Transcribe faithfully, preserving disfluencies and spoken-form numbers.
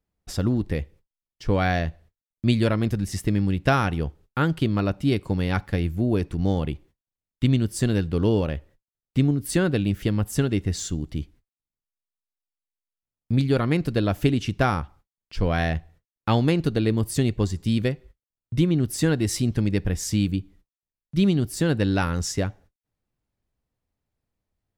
salute, cioè miglioramento del sistema immunitario, anche in malattie come acca i vu e tumori, diminuzione del dolore, diminuzione dell'infiammazione dei tessuti, miglioramento della felicità, cioè aumento delle emozioni positive, diminuzione dei sintomi depressivi, diminuzione dell'ansia,